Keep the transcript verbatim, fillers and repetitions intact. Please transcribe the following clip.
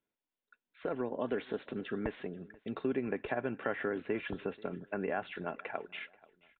Several other systems were missing, including the cabin pressurization system and the astronaut couch.